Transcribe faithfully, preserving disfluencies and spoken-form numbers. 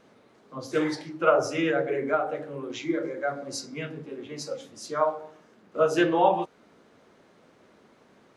Nós temos que trazer, agregar tecnologia, agregar conhecimento, inteligência artificial, trazer novos